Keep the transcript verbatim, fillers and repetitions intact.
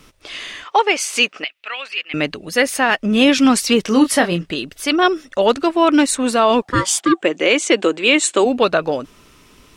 Ove sitne, prozirne meduze sa nježno svjetlucavim pipcima odgovorne su za oko sto pedeset do dvjesto uboda godišnje.